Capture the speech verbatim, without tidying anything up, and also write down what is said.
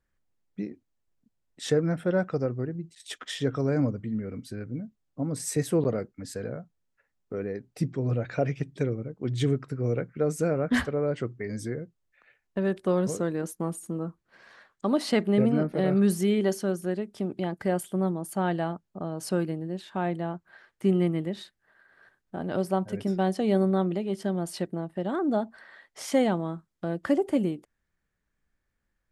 Bir Şebnem Ferah kadar böyle bir çıkış yakalayamadı, bilmiyorum sebebini. Ama ses olarak mesela, böyle tip olarak, hareketler olarak, o cıvıklık olarak biraz daha Rockstar'a daha çok benziyor. Evet, doğru O söylüyorsun aslında. Ama Şebnem Şebnem'in e, Ferah. müziğiyle sözleri kim yani kıyaslanamaz. Hala e, söylenilir, hala dinlenilir. Yani Özlem Tekin Evet. bence yanından bile geçemez Şebnem Ferah'ın da şey ama e, kaliteliydi.